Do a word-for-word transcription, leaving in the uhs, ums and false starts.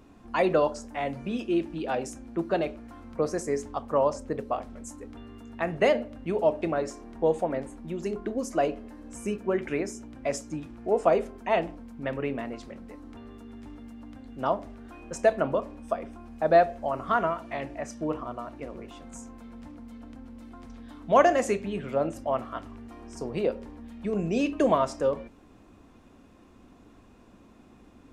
I docs and B A P Is to connect processes across the departments. And then you optimize performance using tools like S Q L Trace, S T O five and memory management. Now, step number five, ABAP on HANA and S four HANA innovations. Modern S A P runs on HANA. So here, you need to master